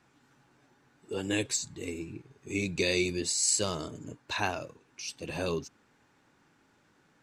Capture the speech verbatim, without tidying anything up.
The next day he gave his son a pouch that held